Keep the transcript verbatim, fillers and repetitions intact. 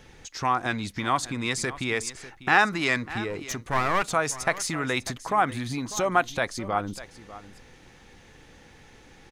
Try, and he's been asking the S A P S and the N P A to prioritize taxi-related crimes. We've seen so much taxi violence.